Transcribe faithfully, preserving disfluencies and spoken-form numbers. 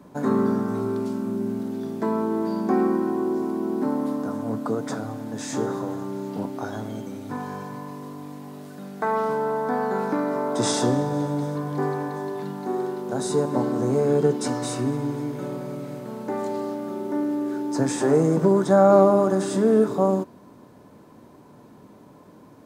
当我歌唱的时候，我爱你，只是那些猛烈的情绪，在睡不着的时候。